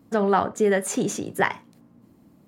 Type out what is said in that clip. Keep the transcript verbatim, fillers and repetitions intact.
这种老街的气息在。